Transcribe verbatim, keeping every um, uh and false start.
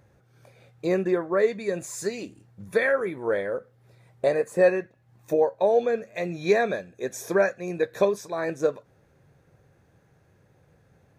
In the Arabian Sea, very rare, and it's headed for Oman and Yemen. It's threatening the coastlines of